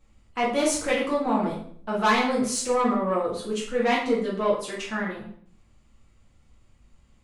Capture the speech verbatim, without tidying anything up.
At this critical moment, a violent storm arose which prevented the boats returning.